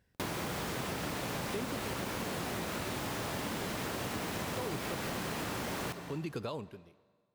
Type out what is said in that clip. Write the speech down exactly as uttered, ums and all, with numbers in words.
పొందికగా ఉంటుంది.